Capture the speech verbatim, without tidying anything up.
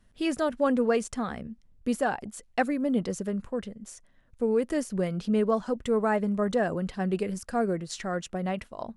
He is not one to waste time. Besides, every minute is of importance, for with this wind he may well hope to arrive in Bordeaux in time to get his cargo discharged by nightfall.